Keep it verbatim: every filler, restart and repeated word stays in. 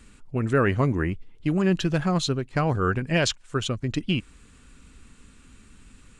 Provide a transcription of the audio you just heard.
When very hungry, he went into the house of a cowherd and asked for something to eat.